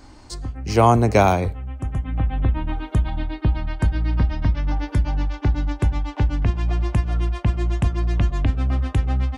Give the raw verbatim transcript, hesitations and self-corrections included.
Jean Nagai.